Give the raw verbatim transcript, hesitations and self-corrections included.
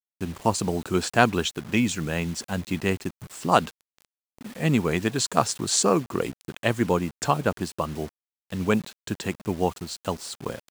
impossible to establish that these remains antedated the flood. Anyway, the disgust was so great that everybody tied up his bundle and went to take the waters elsewhere.